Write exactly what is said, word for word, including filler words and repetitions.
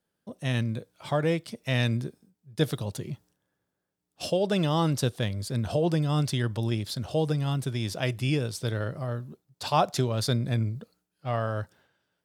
and heartache and difficulty. Holding on to things and holding on to your beliefs and holding on to these ideas that are, are taught to us and, and are